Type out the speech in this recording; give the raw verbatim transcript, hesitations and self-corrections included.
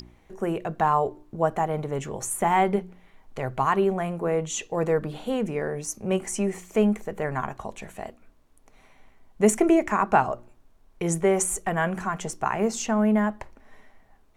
about what that individual said, their body language, or their behaviors makes you think that they're not a culture fit. This can be a cop-out. Is this an unconscious bias showing up?